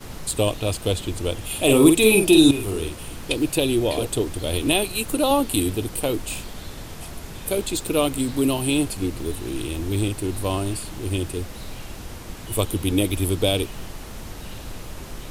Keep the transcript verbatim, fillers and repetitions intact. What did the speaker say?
start to ask questions about it. Anyway, we're doing delivery. Let me tell you what I talked about here. Now, you could argue that a coach, coaches could argue we're not here to do delivery, Ian. We're here to advise. We're here to, if I could be negative about it,